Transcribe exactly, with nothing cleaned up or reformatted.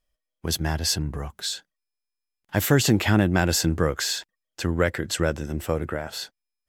was Madison Brooks. I first encountered Madison Brooks through records rather than photographs.